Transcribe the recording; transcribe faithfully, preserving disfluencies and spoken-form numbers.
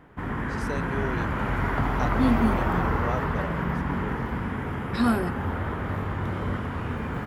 四川料理もあのうんうん。メニューもあるからなんですけど、はい。